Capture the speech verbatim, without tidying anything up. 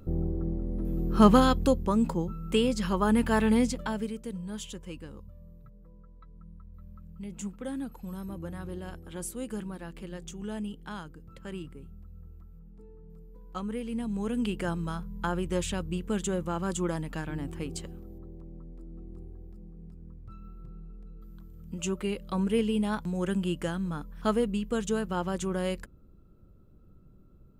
હવા આપતો પંખો તેજ હવાને કારણે જ આવી રીતે નષ્ટ થઈ ગયો ને ઝૂંપડાના ખૂણામાં બનાવેલા રસોઈ ઘરમાં રાખેલા ચૂલાની આગ ઠરી ગઈ. અમરેલીના મોરંગી ગામમાં આવી દશા બીપરજોય વાવાઝોડાને કારણે થઈ છે. જો કે અમરેલીના મોરંગી ગામમાં હવે બીપરજોય વાવાઝોડાએ